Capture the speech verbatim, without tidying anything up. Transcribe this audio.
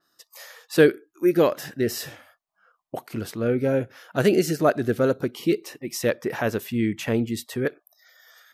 So we got this Oculus logo. I think this is like the developer kit, except it has a few changes to it.